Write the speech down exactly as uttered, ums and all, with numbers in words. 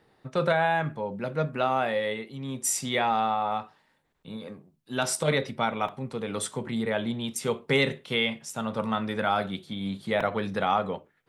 tanto tempo, bla bla bla, e inizia. in- La storia ti parla appunto dello scoprire all'inizio perché stanno tornando i draghi, chi, chi era quel drago.